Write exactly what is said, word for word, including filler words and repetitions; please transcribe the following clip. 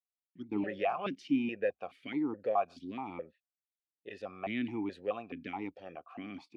The reality that the fire of God's love is a man who is willing to die upon a cross to